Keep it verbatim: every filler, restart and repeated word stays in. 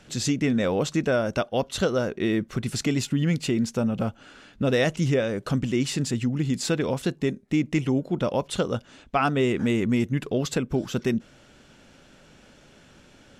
Så C D'en er jo også det, der, der optræder øh, på de forskellige streamingtjenester, når der, når der er de her compilations af julehits, så er det ofte den, det, det logo, der optræder, bare med, med, med et nyt årstal på, så den